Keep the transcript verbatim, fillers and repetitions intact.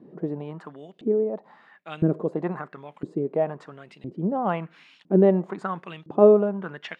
It was in the interwar period. And then, of course, they didn't have democracy again until nineteen eighty-nine. And then, for example, in Poland and the Czech